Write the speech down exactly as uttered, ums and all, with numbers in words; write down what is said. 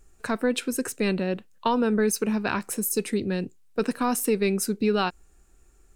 Coverage was expanded, all members would have access to treatment, but the cost savings would be less.